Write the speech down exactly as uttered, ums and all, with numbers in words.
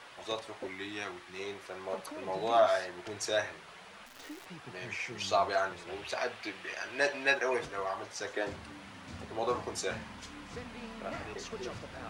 مذاكره كليه واثنين، فالموضوع بيكون سهل مش مش صعب يعني. وساعات نادر قوي لو عملت سكن الموضوع بيكون سهل.